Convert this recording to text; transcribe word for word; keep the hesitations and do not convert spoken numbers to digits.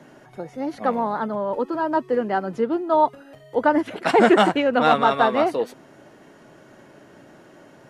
そうですね。しかも、あの、大人になってるんで、あの、自分のお金で買えるっていうのもまたね。まあまあまあまあ、そうそう。